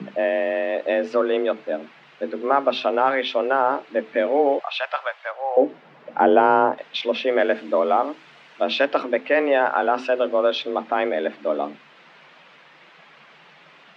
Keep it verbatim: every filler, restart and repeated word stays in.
זולים יותר. לדוגמה, בשנה הראשונה בפרו, השטח בפרו עלה שלושים אלף דולר, והשטח בקניה עלה סדר גודל של מאתיים אלף דולר.